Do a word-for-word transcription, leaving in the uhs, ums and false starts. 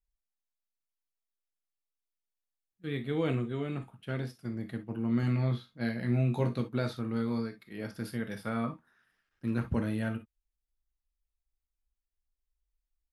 Oye, qué bueno, qué bueno escuchar este, de que por lo menos eh, en un corto plazo, luego de que ya estés egresado, tengas por ahí algo.